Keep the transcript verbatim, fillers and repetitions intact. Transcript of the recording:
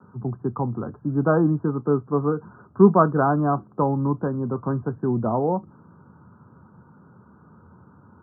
punkcie kompleks. I wydaje mi się, że to jest trochę próba grania w tą nutę nie do końca się udało.